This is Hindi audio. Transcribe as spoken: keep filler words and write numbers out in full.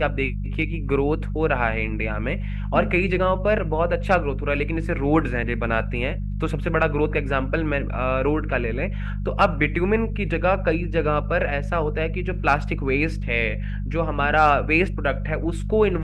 आप देखिए कि ग्रोथ हो रहा है इंडिया में और कई जगहों पर बहुत अच्छा ग्रोथ हो रहा है, लेकिन जैसे रोड्स हैं जो बनाती हैं, तो सबसे बड़ा ग्रोथ का एग्जांपल मैं रोड का ले लें तो अब बिट्यूमिन की जगह कई जगह पर ऐसा होता है कि जो प्लास्टिक वेस्ट है, जो हमारा वेस्ट प्रोडक्ट है, उसको